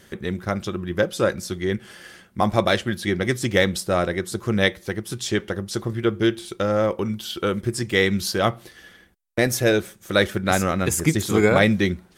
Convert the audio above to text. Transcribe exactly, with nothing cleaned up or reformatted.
mitnehmen kann, statt über die Webseiten zu gehen. Mal ein paar Beispiele zu geben. Da gibt es die GameStar, da gibt es die Connect, da gibt es die Chip, da gibt es die Computerbild äh, und äh, P C Games, ja. Men's Health vielleicht für den einen oder anderen. Es, es gibt nicht sogar, so mein Ding.